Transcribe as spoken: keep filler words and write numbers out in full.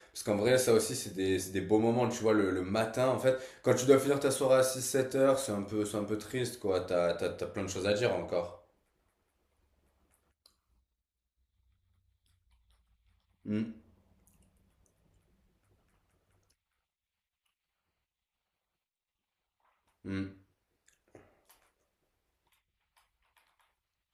Parce qu'en vrai, ça aussi, c'est des, c'est des beaux moments, tu vois, le, le matin, en fait. Quand tu dois finir ta soirée à six sept heures, c'est un peu, c'est un peu triste, quoi. T'as, t'as, t'as plein de choses à dire encore. Hmm. Hmm.